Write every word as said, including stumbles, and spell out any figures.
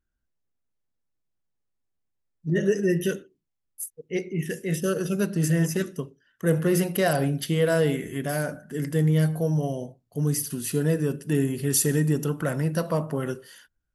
De, de- de hecho, e- eso, eso, eso que tú dices es cierto. Por ejemplo, dicen que Da Vinci era de, era, él tenía como, como instrucciones de, ot- de seres de otro planeta para poder